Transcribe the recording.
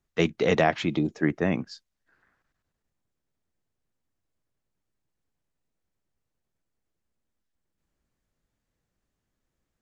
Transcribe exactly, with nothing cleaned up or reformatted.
They it actually do three things.